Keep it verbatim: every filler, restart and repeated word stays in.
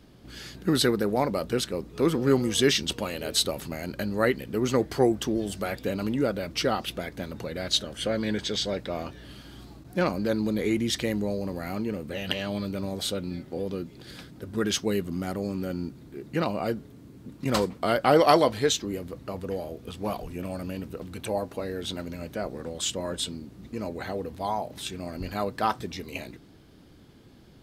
People say what they want about disco. Those are real musicians playing that stuff, man, and writing it. There was no Pro Tools back then. I mean, you had to have chops back then to play that stuff. So, I mean, it's just like, uh, you know, and then when the eighties came rolling around, you know, Van Halen, and then all of a sudden all the, the British wave of metal, and then, you know, I, you know, I, I, I love history of, of it all as well, you know what I mean, of, of guitar players and everything like that, where it all starts and, you know, how it evolves, you know what I mean, how it got to Jimi Hendrix.